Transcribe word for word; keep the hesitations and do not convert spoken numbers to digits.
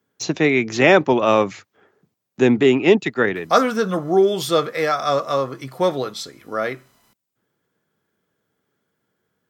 specific example of them being integrated. Other than the rules of, uh, of equivalency, right?